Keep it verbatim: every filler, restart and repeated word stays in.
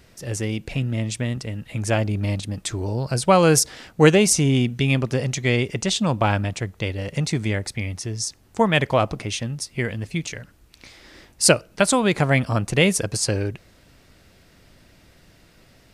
as a pain management and anxiety management tool, as well as where they see being able to integrate additional biometric data into V R experiences for medical applications here in the future. So that's what we'll be covering on today's episode.